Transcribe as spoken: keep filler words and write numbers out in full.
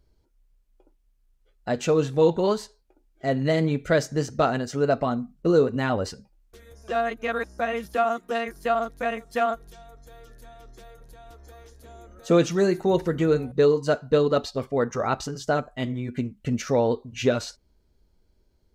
I chose vocals, and then you press this button, it's lit up on blue. Now listen. So it's really cool for doing builds up, build ups before drops and stuff, and you can control just